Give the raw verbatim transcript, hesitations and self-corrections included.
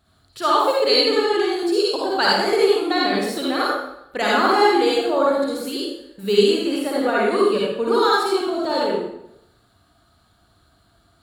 Traffic రెండు వైపుల నుంచి ఒక పద్ధతి లేకుండా నడుస్తున్నా ప్రమాదాలు లేకపోవడం చూసి వేరే దేశాల వాళ్ళు ఎప్పుడూ ఆశ్చర్యపోతారు.